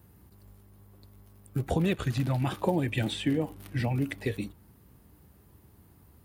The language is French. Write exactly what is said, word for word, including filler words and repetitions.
Le premier président marquant est bien sûr Jean-Luc Théry.